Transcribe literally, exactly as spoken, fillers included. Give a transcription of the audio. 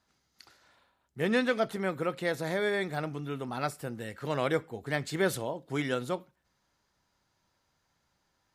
몇 년 전 같으면 그렇게 해서 해외여행 가는 분들도 많았을 텐데 그건 어렵고 그냥 집에서 구 일 연속